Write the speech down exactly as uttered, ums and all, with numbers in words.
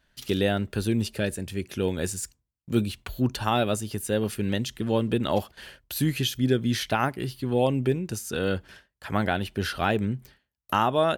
gelernt, Persönlichkeitsentwicklung. Es ist wirklich brutal, was ich jetzt selber für ein Mensch geworden bin, auch psychisch wieder, wie stark ich geworden bin. Das äh, kann man gar nicht beschreiben. Aber